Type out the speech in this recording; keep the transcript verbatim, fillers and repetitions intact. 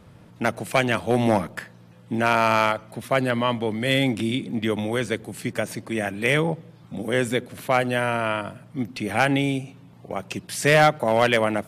na kufanya homework na kufanya mambo mengi ndio muweze kufika siku ya leo, muweze kufanya mtihani wa KIPSEA kwa wale wana